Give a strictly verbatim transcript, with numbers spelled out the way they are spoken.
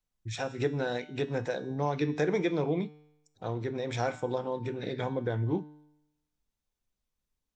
مش عارف، جبنه جبنه تق- نوع جبنه تقريبا جبنه رومي او جبنه ايه، مش عارف والله نوع الجبنه ايه اللي هم بيعملوه.